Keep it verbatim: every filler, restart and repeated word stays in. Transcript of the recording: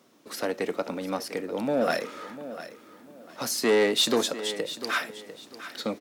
されている方もいますけれども、はい、発声指導者として、はい、その